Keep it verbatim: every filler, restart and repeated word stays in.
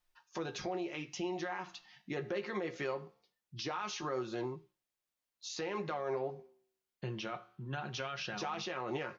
for the twenty eighteen draft, you had Baker Mayfield, Josh Rosen, Sam Darnold, and jo- not Josh Allen. Josh Allen, yeah.